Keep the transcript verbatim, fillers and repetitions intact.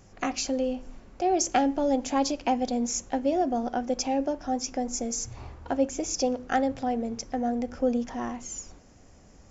Actually, there is ample and tragic evidence available of the terrible consequences of existing unemployment among the coolie class.